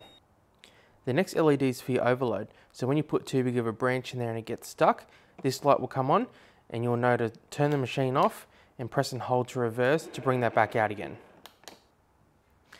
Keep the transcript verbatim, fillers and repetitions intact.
The next L E D is for your overload. So when you put too big of a branch in there and it gets stuck, this light will come on and you'll know to turn the machine off and press and hold to reverse to bring that back out again.